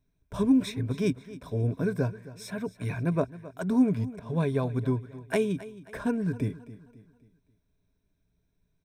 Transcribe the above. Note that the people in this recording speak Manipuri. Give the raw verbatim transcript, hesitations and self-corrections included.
ꯐꯃꯨꯡ ꯁꯦꯝꯕꯒꯤ ꯊꯧꯑꯣꯡ ꯑꯗꯨꯗ ꯁꯔꯨꯛ ꯌꯥꯅꯕ ꯑꯗꯣꯝꯒꯤ ꯊꯋꯥꯏ ꯌꯥꯎꯕꯗꯨ ꯑꯩ ꯈꯟꯂꯨꯗꯦ꯫